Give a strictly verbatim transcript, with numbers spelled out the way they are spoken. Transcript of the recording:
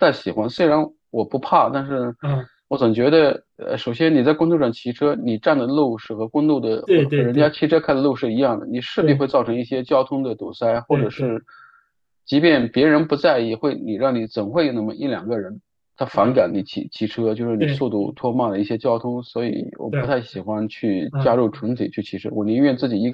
太喜欢。虽然我不怕，但是嗯，我总觉得，呃，首先你在公路上骑车，你占的路是和公路的和和人家对对对汽车开的路是一样的，你势必对会造成一些交通的堵塞，或对对者是，即便别人不在意，会你让你总会有那么一两个人他反对感你骑骑车，就是你对速度拖慢了一些交通，所以我不对，太喜欢去加嗯。入群体去骑车，我宁愿自己一